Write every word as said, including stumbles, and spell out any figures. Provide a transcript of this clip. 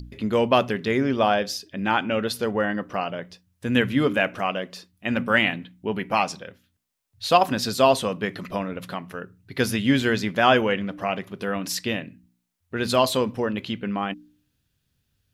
they can go about their daily lives and not notice they're wearing a product, then their view of that product and the brand will be positive. Softness is also a big component of comfort because the user is evaluating the product with their own skin. But it's also important to keep in mind